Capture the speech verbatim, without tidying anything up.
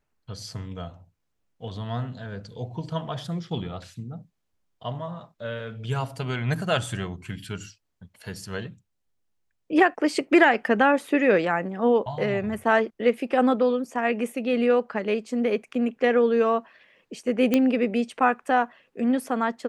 Kasım'da. O zaman evet, okul tam başlamış oluyor aslında. Ama e, bir hafta böyle ne kadar sürüyor bu kültür festivali? Yaklaşık bir ay kadar sürüyor yani. O e, Aa, mesela Refik Anadolu'nun sergisi geliyor, kale içinde etkinlikler oluyor. İşte dediğim gibi Beach Park'ta ünlü sanatçılar